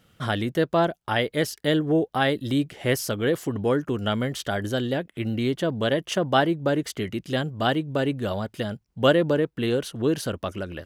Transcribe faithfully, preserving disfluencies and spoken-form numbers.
हालीं तेंपार आय.एस.एल वो आय लीग हे सगळे फुटबॉल टुर्नामेंट स्टार्ट जाल्ल्याक इंडियेच्या बऱ्याचशा बारीक बारीक स्टेटींतल्यान बारीक बारीक गांवांतल्यान, बरे बरे प्लेयर्स वयर सरपाक लागल्यात.